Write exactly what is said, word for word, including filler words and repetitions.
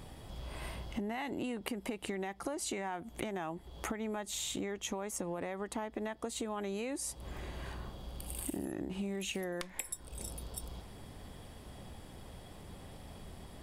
And then you can pick your necklace. You have, you know, pretty much your choice of whatever type of necklace you want to use. And here's your